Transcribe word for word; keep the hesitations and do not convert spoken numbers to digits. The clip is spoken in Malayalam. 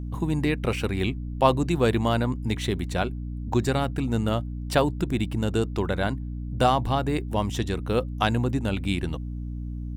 നെതന്യാഹുവിന്റെ ട്രഷറിയിൽ പകുതി വരുമാനം നിക്ഷേപിച്ചാൽ ഗുജറാത്തിൽ നിന്ന് ചൗത്ത് പിരിക്കുന്നത് തുടരാൻ ദാഭാദെ വംശജർക്ക് അനുമതി നൽകിയിരുന്നു.